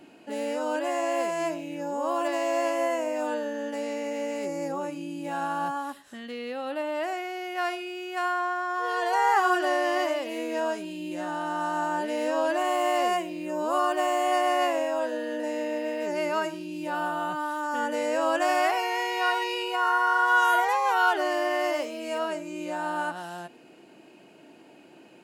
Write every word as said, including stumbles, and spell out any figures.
Ole, ole, ole, ole, oia. Ole, ole, oia. Ole, ole, oia. Ole, ole, ole, ole, oia. Ole, ole, oia. Ole, ole, oia.